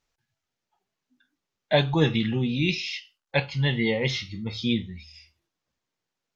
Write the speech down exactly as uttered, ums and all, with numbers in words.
Agad Illu-ik, akken ad iɛic gma-k yid-k.